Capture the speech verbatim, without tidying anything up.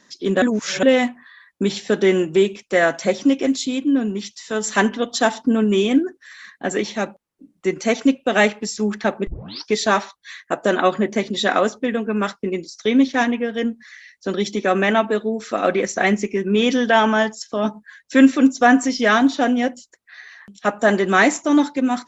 in der Schule mich für den Weg der Technik entschieden und nicht fürs Handwirtschaften und Nähen. Also ich habe den Technikbereich besucht, habe mit geschafft, habe dann auch eine technische Ausbildung gemacht, bin Industriemechanikerin, so ein richtiger Männerberuf, auch das einzige Mädel damals vor fünfundzwanzig Jahren schon jetzt. Habe dann den Meister noch gemacht